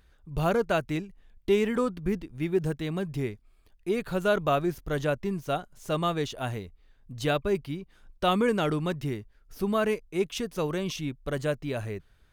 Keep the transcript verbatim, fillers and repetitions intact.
भारतातील टेरिडोद्भिद विविधतेमध्ये एक हजार बावीस प्रजातींचा समावेश आहे, ज्यापैकी तामिळनाडूमध्ये सुमारे एकशे चौऱ्याऐंशी प्रजाती आहेत.